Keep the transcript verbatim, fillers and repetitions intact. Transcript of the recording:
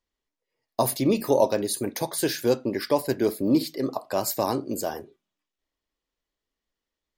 Auf die Mikroorganismen toxisch wirkende Stoffe dürfen nicht im Abgas vorhanden sein.